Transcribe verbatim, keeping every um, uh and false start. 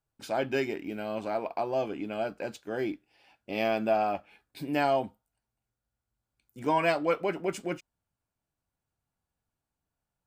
I dig it, you know. So I, I love it, you know. That, that's great. And uh, now, you going out, what, what, what, what,